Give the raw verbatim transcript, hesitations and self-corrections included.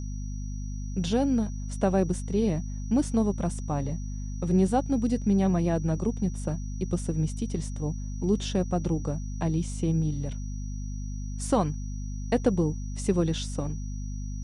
«Дженна, вставай быстрее, мы снова проспали. Внезапно будет меня моя одногруппница и по совместительству лучшая подруга Алисия Миллер». Сон. Это был всего лишь сон.